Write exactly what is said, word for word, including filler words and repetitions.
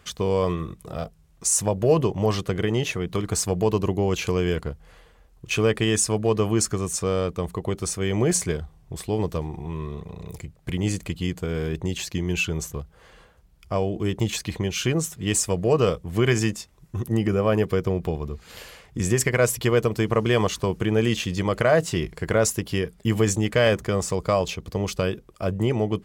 что свободу может ограничивать только свобода другого человека. У человека есть свобода высказаться там, в какой-то своей мысли, условно там, принизить какие-то этнические меньшинства. А у этнических меньшинств есть свобода выразить негодование по этому поводу. И здесь как раз-таки в этом-то и проблема, что при наличии демократии как раз-таки и возникает cancel culture, потому что одни могут